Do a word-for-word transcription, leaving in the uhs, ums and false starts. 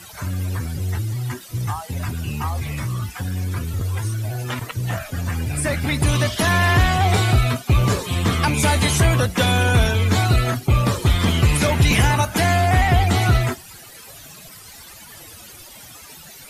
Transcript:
Take me to the top. I'm trying to shoot the dirt. So